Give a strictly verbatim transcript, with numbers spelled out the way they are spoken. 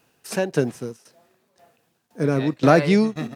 sentences. And I would like Okay. you